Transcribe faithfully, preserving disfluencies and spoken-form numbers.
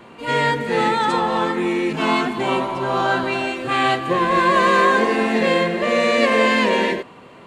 And victory, and victory, and victory.